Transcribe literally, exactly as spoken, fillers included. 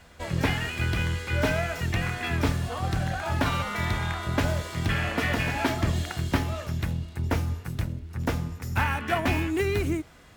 I don't need